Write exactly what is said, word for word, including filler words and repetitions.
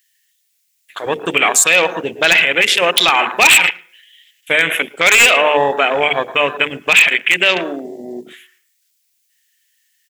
خبطته بالعصايه واخد البلح يا باشا واطلع على البحر، فاهم، في القريه اه بقى، واقعد بقى قدام البحر كده و